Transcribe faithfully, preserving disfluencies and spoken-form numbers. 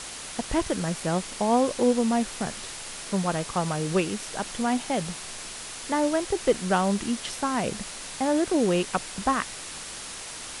I patted myself all over my front, from what I call my waist up to my head, and I went a bit round each side, and a little way up the back.